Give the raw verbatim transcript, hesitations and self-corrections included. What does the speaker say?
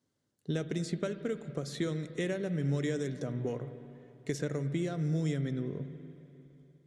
La principal preocupación era la memoria del tambor, que se rompía muy a menudo.